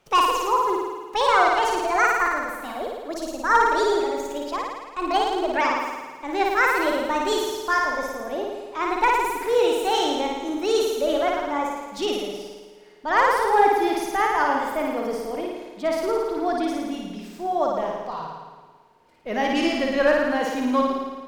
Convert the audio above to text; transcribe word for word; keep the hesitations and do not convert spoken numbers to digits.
Fast movement pay our attention to the last part of the story, which is the bowel breathing of the creature and breaking the breath. And we are fascinated by this part of the story, and the text is clearly saying that in this they recognize Jesus. But I also wanted to expand our understanding of the story. Just look to what Jesus did before that part. And I believe that they recognize him not